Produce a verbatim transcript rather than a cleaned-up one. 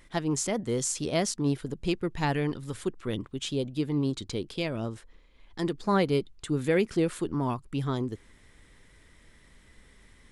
Having said this, he asked me for the paper pattern of the footprint which he had given me to take care of, and applied it to a very clear footmark behind the